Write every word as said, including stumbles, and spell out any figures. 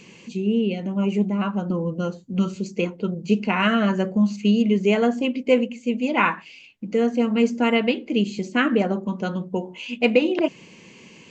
dia, não ajudava no, no, no sustento de casa, com os filhos, e ela sempre teve que se virar. Então, assim, é uma história bem triste, sabe? Ela contando um pouco. É bem